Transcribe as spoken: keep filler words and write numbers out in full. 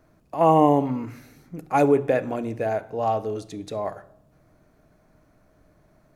Um, I would bet money that a lot of those dudes are.